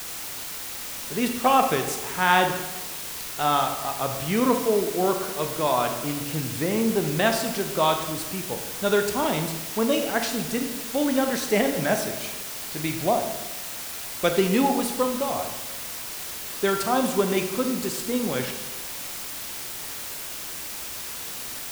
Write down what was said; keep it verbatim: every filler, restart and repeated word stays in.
But these prophets had uh, a beautiful work of God in conveying the message of God to his people. Now, there are times when they actually didn't fully understand the message, to be blunt, but they knew it was from God. There are times when they couldn't distinguish